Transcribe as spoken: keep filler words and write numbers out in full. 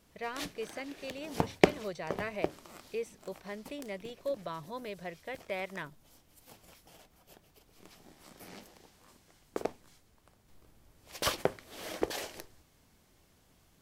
राम किसन के लिए मुश्किल हो जाता है इस उफनती नदी को बाहों में भरकर तैरना।